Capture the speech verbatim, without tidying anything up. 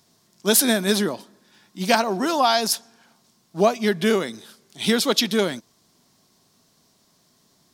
Listen in, Israel. You got to realize what you're doing. Here's what you're doing.